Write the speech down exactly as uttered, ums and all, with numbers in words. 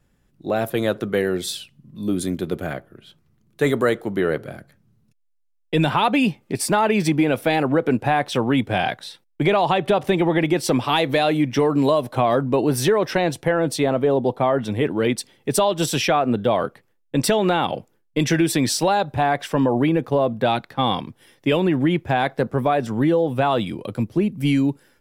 laughing at the Bears losing to the Packers. Take a break. We'll be right back. In the hobby, it's not easy being a fan of ripping packs or repacks. We get all hyped up thinking we're going to get some high-value Jordan Love card, but with zero transparency on available cards and hit rates, it's all just a shot in the dark. Until now. Introducing Slab Packs from arena club dot com, the only repack that provides real value, a complete view